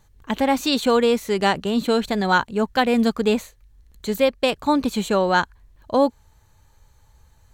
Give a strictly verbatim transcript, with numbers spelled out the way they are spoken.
新しい症例数が減少したのはよっか連続です。ジュゼッペ・コンテ首相は、多